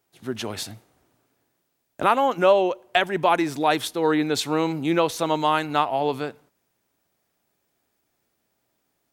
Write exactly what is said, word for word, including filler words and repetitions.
rejoicing. And I don't know everybody's life story in this room. You know some of mine, not all of it.